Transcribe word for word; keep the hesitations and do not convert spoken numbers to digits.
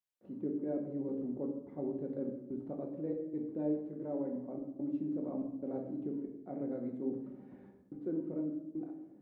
ኢትዮጵያ ብህይወቱን ቆልሓው ተጠም ዝተቀትለ ግዳይ ትግራዋይ ምዃኑ ኮሚሽን ሰብኣዊ መሰላት ኢትዮጵያ አረጋጊጹ። ግብፅን ፈረንሳይን